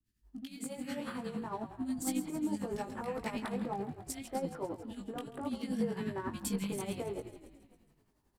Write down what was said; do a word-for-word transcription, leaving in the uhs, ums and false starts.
गेजेर मोनसे मख'जाथाव दाथाय दं जायखौ लुक बिलो होनना मिथिनाय जायो।